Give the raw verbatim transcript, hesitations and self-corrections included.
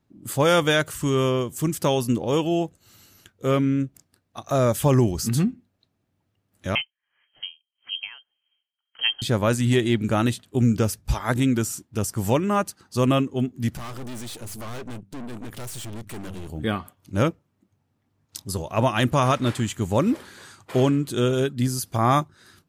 Feuerwerk für fünftausend Euro ähm, äh, verlost. Mhm. Ja. Möglicherweise hier eben gar nicht um das Paar ging, das das gewonnen hat, sondern um die Paare, die sich, es war halt eine, eine klassische Lead-Generierung. Ja. Ne? So, aber ein Paar hat natürlich gewonnen und äh, dieses Paar